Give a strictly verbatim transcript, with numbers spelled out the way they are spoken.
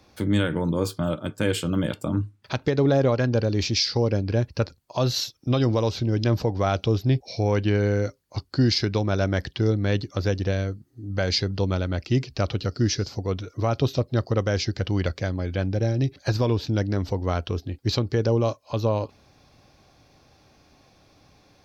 Mire gondolsz, mert teljesen nem értem. Hát például erre a renderelési sorrendre, tehát az nagyon valószínű, hogy nem fog változni, hogy a külső domelemektől megy az egyre belsőbb domelemekig, tehát hogyha a külsőt fogod változtatni, akkor a belsőket újra kell majd renderelni. Ez valószínűleg nem fog változni. Viszont például az a